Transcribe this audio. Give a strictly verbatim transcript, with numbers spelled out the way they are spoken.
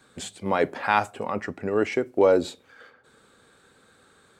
My path to entrepreneurship was